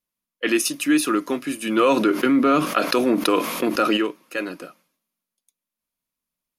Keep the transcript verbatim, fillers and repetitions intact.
Elle est située sur le campus du Nord de Humber à Toronto, Ontario, Canada.